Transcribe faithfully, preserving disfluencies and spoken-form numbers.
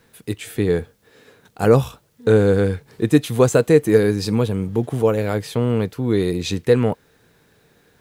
Et tu fais euh, alors euh, et tu vois sa tête. Et, euh, moi, j'aime beaucoup voir les réactions et tout. Et j'ai tellement